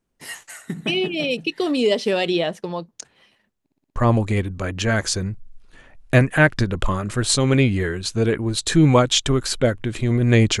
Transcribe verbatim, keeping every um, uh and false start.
¿Qué, qué comida llevarías? Como, Promulgated by Jackson, and acted upon for so many years that it was too much to expect of human nature.